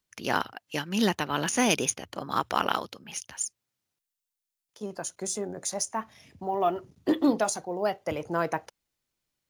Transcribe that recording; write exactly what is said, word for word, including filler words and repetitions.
ja, ja millä tavalla sä edistät omaa palautumistasi? Kiitos kysymyksestä. Mulla on tuossa kun luettelit noita